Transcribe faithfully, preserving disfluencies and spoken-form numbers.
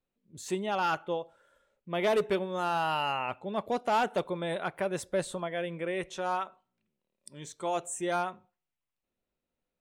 segnalato magari per una, con una quota alta, come accade spesso magari in Grecia, in Scozia,